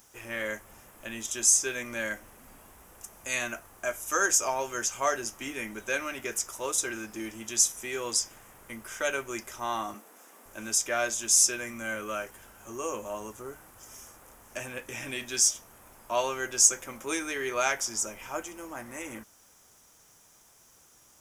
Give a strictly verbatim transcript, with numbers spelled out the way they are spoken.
hair, and he's just sitting there. And at first Oliver's heart is beating, but then when he gets closer to the dude, he just feels incredibly calm. And this guy's just sitting there like, hello, Oliver. And and he just, Oliver just like completely relaxes. He's like, how'd you know my name?